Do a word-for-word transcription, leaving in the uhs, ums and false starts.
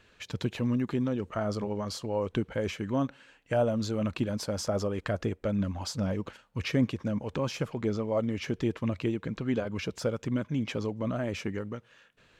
És tehát, hogyha mondjuk egy nagyobb házról van szó, ahol több helység van, jellemzően a kilencven százalékát éppen nem használjuk. Ott senkit nem, ott az se fogja zavarni, hogy sötét van, aki egyébként a világosat szereti, mert nincs azokban a helységekben.